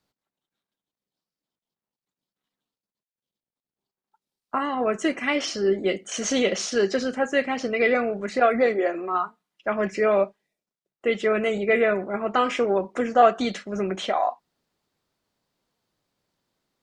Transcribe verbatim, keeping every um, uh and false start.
啊，我最开始也其实也是，就是他最开始那个任务不是要认人吗？然后只有对，只有那一个任务，然后当时我不知道地图怎么调。